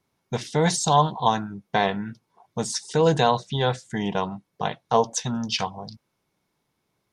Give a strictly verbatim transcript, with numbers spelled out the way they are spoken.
The first song on "Ben" was "Philadelphia Freedom" by Elton John.